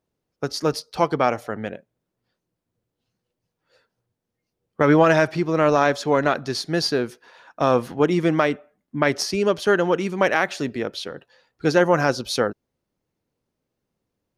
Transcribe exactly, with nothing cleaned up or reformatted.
Let's let's talk about it for a minute. Right? We want to have people in our lives who are not dismissive of what even might might seem absurd and what even might actually be absurd, because everyone has absurd.